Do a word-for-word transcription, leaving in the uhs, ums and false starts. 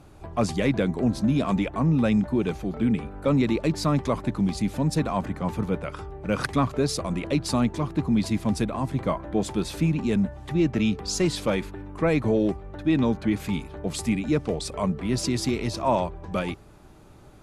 As jy dink ons nie aan die aanlyn kode voldoen nie, kan jy die Uitsaai Klagtekommissie van Suid-Afrika verwittig. Rig klagtes aan die Uitsaai Klagtekommissie van Suid-Afrika, posbus vier een twee drie ses vyf, Craig Hall twee nul twee vier, of stuur die e-pos aan b c c s a by